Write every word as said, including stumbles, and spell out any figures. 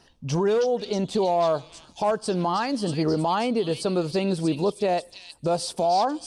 drilled into our hearts and minds and to be reminded of some of the things we've looked at thus far.